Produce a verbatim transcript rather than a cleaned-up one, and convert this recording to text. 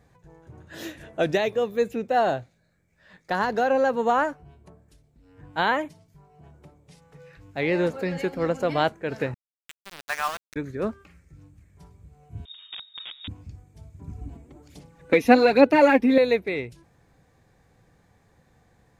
अब जाए कब पे सुता कहाँ घर हला बाबा आए आइए दोस्तों इनसे थोड़ा सा बात करते हैं। रुक जो कैसा लगा था लाठी ले ले पे